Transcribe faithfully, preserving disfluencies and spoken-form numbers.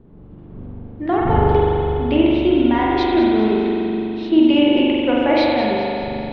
Not only did he manage to do it, he did it professionally.